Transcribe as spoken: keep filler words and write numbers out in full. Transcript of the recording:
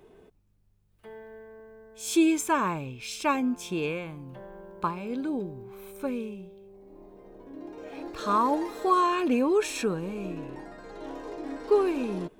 西塞山前白鹭飞，桃花流水鳜